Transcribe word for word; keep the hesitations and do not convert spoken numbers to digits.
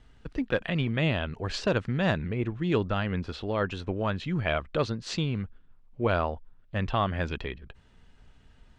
To think that any man or set of men made real diamonds as large as the ones you have doesn't seem, well," and Tom hesitated.